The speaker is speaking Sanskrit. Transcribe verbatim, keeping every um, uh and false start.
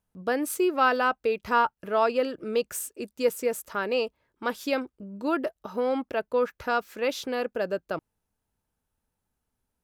बन्सिवाला पेठा रायल् मिक्स् इत्यस्य स्थाने, मह्यं गुड् होम् प्रकोष्ठ फ्रेश्नर् प्रदत्तम्।